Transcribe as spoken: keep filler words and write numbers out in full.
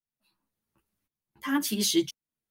他其实